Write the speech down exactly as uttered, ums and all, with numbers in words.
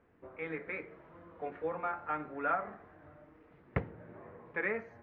L P con forma angular, tres